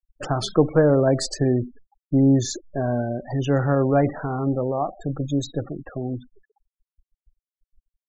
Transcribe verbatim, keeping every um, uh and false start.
classical player likes to use uh, his or her right hand a lot to produce different tones.